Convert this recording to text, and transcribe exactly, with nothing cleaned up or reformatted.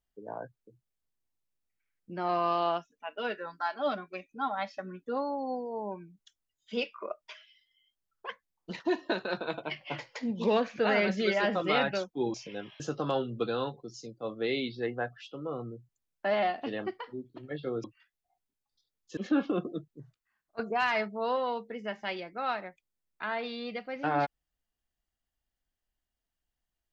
Você acha? Nossa, tá doido? Não dá não, não aguento não. Acha muito seco. Um gosto, Ah, né, mas se de você tomar, azedo. tipo, né? Se você tomar um branco, assim, talvez, aí vai acostumando. É. Ele é muito mais doce. Ô, Gá, eu vou precisar sair agora. Aí depois a gente Ah,